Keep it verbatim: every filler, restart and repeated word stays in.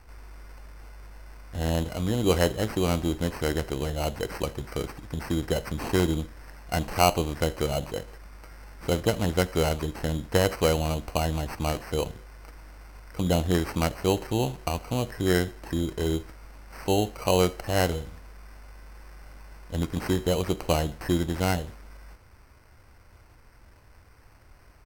And I'm going to go ahead, actually what I'm going to do is make sure I get the laying object selected first. You can see we've got some shading on top of a vector object. So I've got my vector object here, and that's where I want to apply my Smart Fill. Come down here to Smart Fill tool. I'll come up here to a full color pattern. And you can see that was applied to the design.